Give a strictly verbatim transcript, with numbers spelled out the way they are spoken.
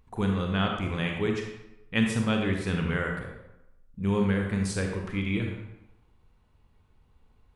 Quinn Lenape language, and some others in America. New American Encyclopedia,